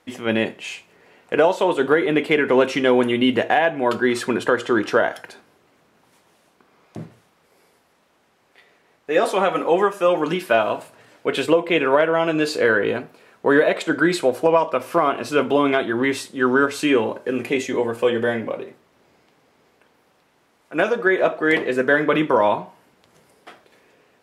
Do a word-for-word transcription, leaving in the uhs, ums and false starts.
eighth of an inch. It also is a great indicator to let you know when you need to add more grease when it starts to retract. They also have an overfill relief valve, which is located right around in this area, where your extra grease will flow out the front instead of blowing out your rear, your rear seal in the case you overfill your bearing buddy. Another great upgrade is the bearing buddy bra.